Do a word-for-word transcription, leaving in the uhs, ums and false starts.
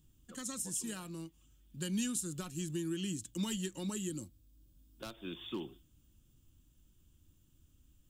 Kasa Sisiano, the news is that he's been released. That is so.